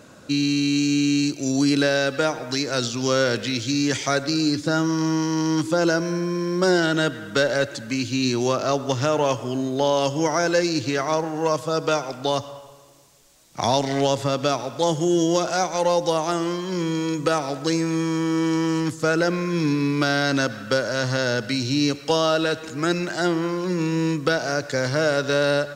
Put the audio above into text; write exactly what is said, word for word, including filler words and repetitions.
إلى بعض أزواجه حديثا فلما نبأت به وأظهره الله عليه عرف بعضه عرف بعضه وأعرض عن بعض فلما نبأها به قالت من أنبأك هذا